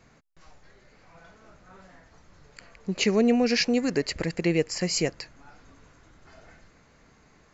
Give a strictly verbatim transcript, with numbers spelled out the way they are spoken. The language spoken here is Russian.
ничего не можешь не выдать про привет сосед